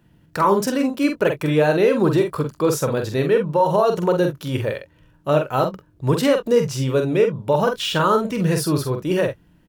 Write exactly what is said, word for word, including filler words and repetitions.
Counselling की प्रक्रिया ने मुझे खुद को समझने में बहुत मदद की है और अब मुझे अपने जीवन में बहुत शांति महसूस होती है।